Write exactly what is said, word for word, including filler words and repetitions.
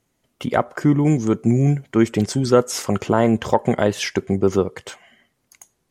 Die Abkühlung wird nun durch den Zusatz von kleinen Trockeneisstücken bewirkt.